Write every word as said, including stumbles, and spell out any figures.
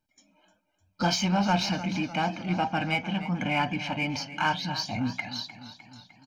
La seva versatilitat li va permetre conrear diferents arts escèniques.